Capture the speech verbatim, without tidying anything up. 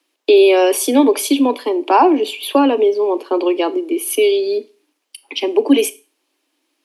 Et euh, sinon, donc, si je m'entraîne pas, je suis soit à la maison en train de regarder des séries. J'aime beaucoup les